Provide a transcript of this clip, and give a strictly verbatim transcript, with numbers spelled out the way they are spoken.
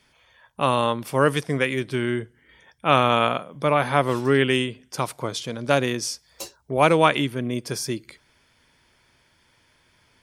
um, for everything that you do. Uh, but I have a really tough question, and that is, why do I even need to seek